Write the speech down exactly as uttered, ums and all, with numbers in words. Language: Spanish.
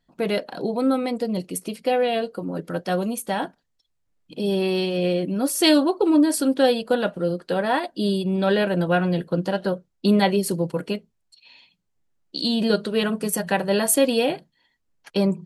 pero hubo un momento en el que Steve Carell, como el protagonista, eh, no sé, hubo como un asunto ahí con la productora y no le renovaron el contrato y nadie supo por qué. Y lo tuvieron que sacar de la serie.